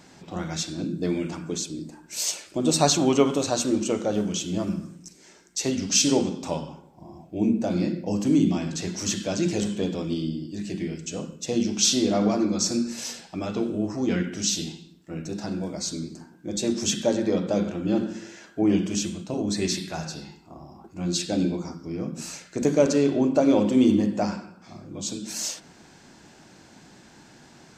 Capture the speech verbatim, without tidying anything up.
돌아가시는 내용을 담고 있습니다. 먼저 사십오 절부터 사십육 절까지 보시면 제육 시로부터 온 땅에 어둠이 임하여 제구 시까지 계속되더니 이렇게 되어 있죠. 제육 시라고 하는 것은 아마도 오후 열두 시를 뜻하는 것 같습니다. 그러니까 제구 시까지 되었다 그러면 오후 열두 시부터 오후 세 시까지 어, 이런 시간인 것 같고요. 그때까지 온 땅에 어둠이 임했다. 어, 이것은